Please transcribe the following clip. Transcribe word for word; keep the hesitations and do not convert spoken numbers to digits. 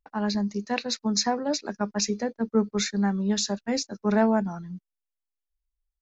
a les entitats responsables la capacitat de proporcionar millors serveis de correu anònim.